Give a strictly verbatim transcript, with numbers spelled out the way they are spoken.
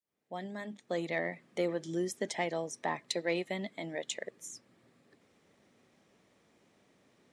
One month later, they would lose the titles back to Raven and Richards.